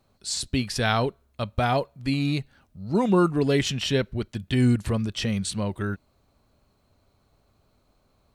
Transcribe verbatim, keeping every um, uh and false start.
speaks out about the rumored relationship with the dude from the Chainsmokers.